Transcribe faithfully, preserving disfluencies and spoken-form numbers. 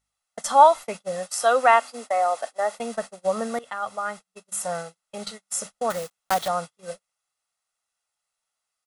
A tall figure, so wrapped in veil that nothing but the womanly outline could be discerned, entered supported by John Hewett.